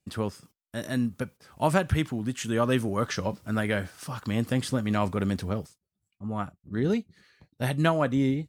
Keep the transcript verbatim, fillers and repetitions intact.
twelfth. And, and but I've had people literally, I leave a workshop and they go, fuck, man, thanks for letting me know I've got a mental health. I'm like, really? They had no idea